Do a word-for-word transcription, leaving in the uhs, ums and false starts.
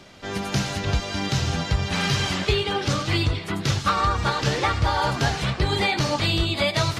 Ville aujourd'hui, enfant de la forme, nous aimons rire et danser.